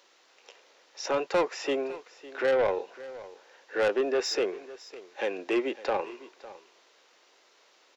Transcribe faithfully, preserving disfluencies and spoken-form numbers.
Santokh Singh Grewal, Ravinder Singh, and David Tam.